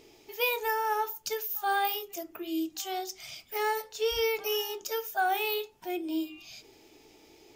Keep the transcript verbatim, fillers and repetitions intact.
Living off to fight the creatures that you need to fight beneath.